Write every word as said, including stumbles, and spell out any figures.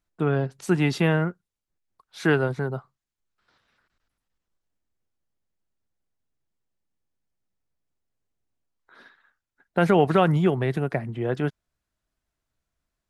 对，自己先，是的，是的，但是我不知道你有没这个感觉，就是